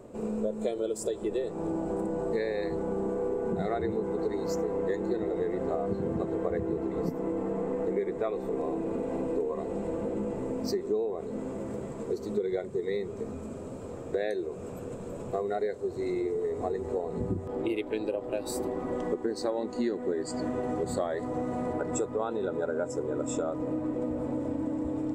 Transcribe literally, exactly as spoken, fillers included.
Perché me lo stai chiedendo? Che è un orario molto triste, e anch'io nella mia vita sono stato parecchio triste. In verità lo sono tuttora. Sei giovane, vestito elegantemente, bello, ha un'aria così malinconica. Mi riprenderò presto. Lo pensavo anch'io questo, lo sai. A diciotto anni la mia ragazza mi ha lasciato.